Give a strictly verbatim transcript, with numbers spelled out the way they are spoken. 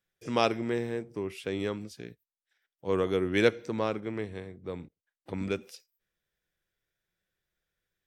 मार्ग में है तो संयम से, और अगर विरक्त मार्ग में है एकदम अमृत